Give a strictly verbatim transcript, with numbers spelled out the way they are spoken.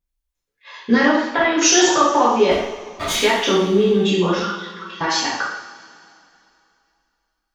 Na rozstaju wszystko powie, oświadczył w imieniu dziwożony Podlasiak.